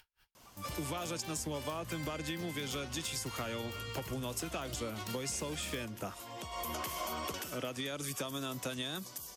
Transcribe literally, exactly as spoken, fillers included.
Uważać na słowa, tym bardziej mówię, że dzieci słuchają po północy także, bo są święta. Radio Yard, witamy na antenie.